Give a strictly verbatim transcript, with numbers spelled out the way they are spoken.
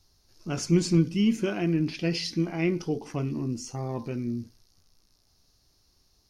Was müssen die für einen schlechten Eindruck von uns haben?